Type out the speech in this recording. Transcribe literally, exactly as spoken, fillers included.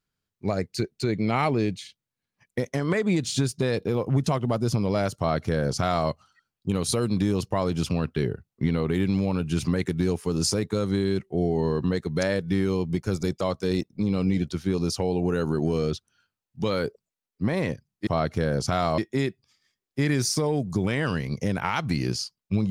like to, to acknowledge, and, and maybe it's just that we talked about this on the last podcast, how, you know, certain deals probably just weren't there. You know, they didn't want to just make a deal for the sake of it or make a bad deal because they thought they, you know, needed to fill this hole or whatever it was. But man, podcast, how it, it is so glaring and obvious when you